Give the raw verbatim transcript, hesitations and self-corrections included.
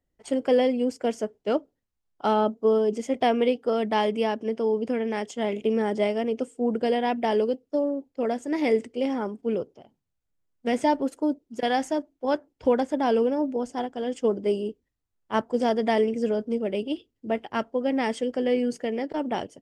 Natural colour use कर सकते हो। आप जैसे टर्मरिक डाल दिया आपने तो वो भी थोड़ा नेचुरलिटी में आ जाएगा, नहीं तो फूड कलर आप डालोगे तो थोड़ा सा ना हेल्थ के लिए हार्मफुल होता है। वैसे आप उसको जरा सा बहुत थोड़ा सा डालोगे ना वो बहुत सारा कलर छोड़ देगी, आपको ज़्यादा डालने की ज़रूरत नहीं पड़ेगी। बट आपको अगर नेचुरल कलर यूज़ करना है तो आप डाल सकते हो।